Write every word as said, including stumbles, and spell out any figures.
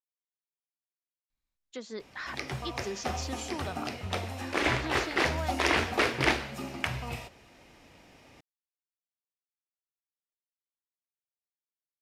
就是一直是吃素的嘛，就是因为。